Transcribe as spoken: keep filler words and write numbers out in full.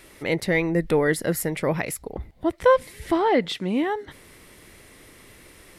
entering the doors of Central High School. What the fudge, man?